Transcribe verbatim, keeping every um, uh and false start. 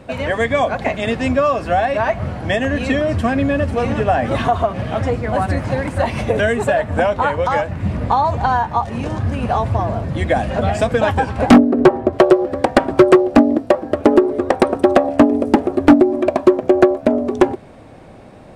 Here we go. Okay. Anything goes, right? Right. Minute or you, two, twenty minutes, what you, would you like? I'll take your Let's water. Let's do thirty seconds. thirty seconds, okay, I'll, we'll I'll, go. I'll, uh, I'll, you lead, I'll follow. You got it. Okay. Something like this.